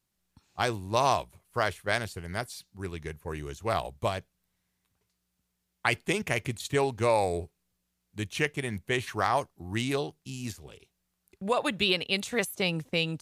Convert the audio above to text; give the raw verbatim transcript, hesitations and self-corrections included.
I love fresh venison, and that's really good for you as well. But I think I could still go the chicken and fish route real easily. What would be an interesting thing